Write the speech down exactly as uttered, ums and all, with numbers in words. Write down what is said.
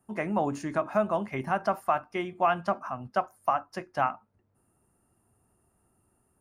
警務處及香港其他執法機關執行執法職責